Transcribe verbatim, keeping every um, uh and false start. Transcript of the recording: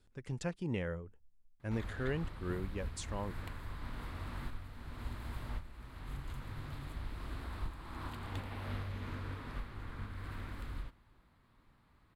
The Kentucky narrowed, and the current grew yet stronger.